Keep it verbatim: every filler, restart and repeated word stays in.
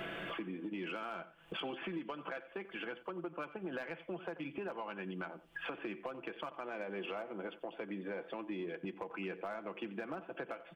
c'est les, les gens... C'est aussi les bonnes pratiques. Je reste pas une bonne pratique, mais la responsabilité d'avoir un animal. Ça, c'est pas une question à prendre à la légère, une responsabilisation des, des propriétaires. Donc, évidemment, ça fait partie